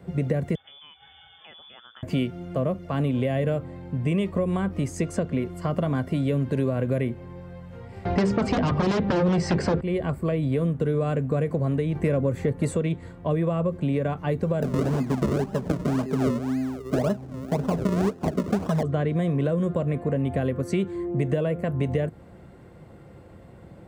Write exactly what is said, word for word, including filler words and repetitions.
विद्यार्थी थिए, तर पानी ल्याएर दिने क्रममा ती शिक्षकले छात्रामाथि यौन दुर्व्यवहार गरे। त्यसपछि आफैले पढाउने शिक्षकले आफूलाई यौन दुर्व्यवहार गरेको भन्दै तेह्र वर्षीय किशोरी अभिभावक लिएर आइतबार बिहान विद्यालय पुग्न पुगे। तर समझदारीमै मिलाउनु पर्ने कुरा निकालेपछि विद्यालयका विद्यार्थी